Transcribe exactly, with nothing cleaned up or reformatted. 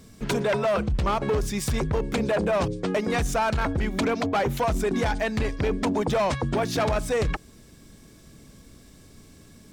to the Lord. My boss see open the door. And yes, I not be with them by force. And yeah, and it me boo jaw. What shall I say?